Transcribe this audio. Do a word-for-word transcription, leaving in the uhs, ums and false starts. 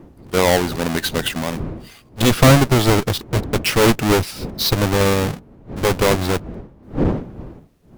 they're always going to make some extra money. Do you find that there's a, a, a trait with some of the, the dogs that